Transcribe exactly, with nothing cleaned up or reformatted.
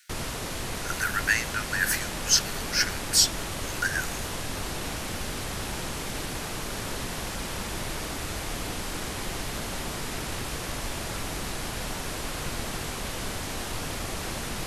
and there remained only a few small shops on the hill.